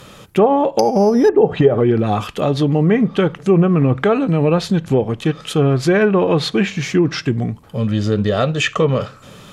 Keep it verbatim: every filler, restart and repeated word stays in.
Da oh, je doch Jahre gelacht. Also im Moment wir nehmen noch Göllen, aber das nicht wahr. Jetzt äh, selten aus richtig gut Stimmung. Und wie sind die an dich gekommen?